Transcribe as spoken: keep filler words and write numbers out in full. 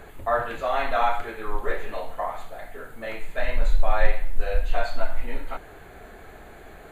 are designed after their original prospector, made famous by the Chestnut Canoe Company.